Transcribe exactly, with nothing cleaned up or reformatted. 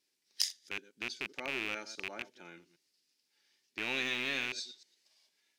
But this would probably last a lifetime. The only thing is,